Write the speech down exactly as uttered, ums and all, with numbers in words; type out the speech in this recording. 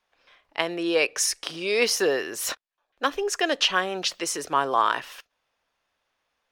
And the excuses. Nothing's going to change. This is my life.